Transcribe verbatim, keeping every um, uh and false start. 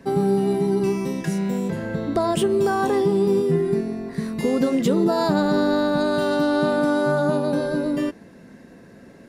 Бажыңдары кудум жула